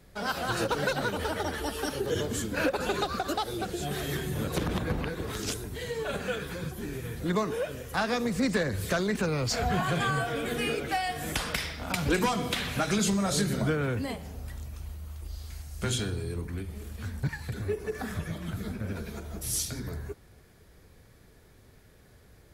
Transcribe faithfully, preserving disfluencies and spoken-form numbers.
Λοιπόν, αγαμηθείτε. Καλή νύχτα σας. Λοιπόν, να κλείσουμε ένα σύνθημα. Ναι. Πέσε, Ηρακλή.